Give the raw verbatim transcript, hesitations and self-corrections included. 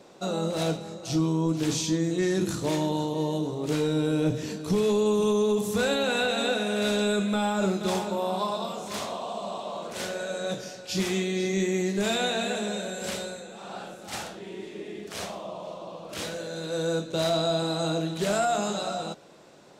جون شیر خواره کوفه مردم آزاره کینه مذهبی داره برگرد